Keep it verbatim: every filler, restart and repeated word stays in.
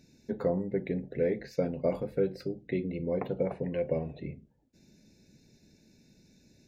Angekommen beginnt Blake seinen Rachefeldzug gegen die Meuterer von der Bounty.